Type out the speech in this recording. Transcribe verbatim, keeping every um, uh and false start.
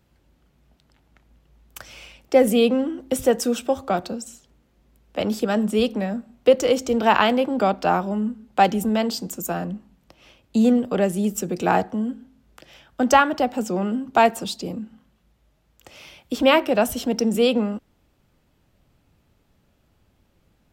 Der Segen ist der Zuspruch Gottes. Wenn ich jemanden segne, bitte ich den dreieinigen Gott darum, bei diesem Menschen zu sein, ihn oder sie zu begleiten und damit der Person beizustehen. Ich merke, dass ich mit dem Segen